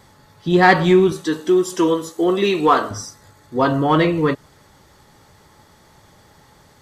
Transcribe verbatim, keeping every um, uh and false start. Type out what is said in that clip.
He had used two stones only once, one morning when